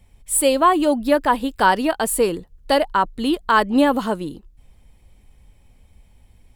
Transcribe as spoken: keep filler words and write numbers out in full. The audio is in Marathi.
सेवायोग्य काही कार्य असेल तर आपली आज्ञा व्हावी.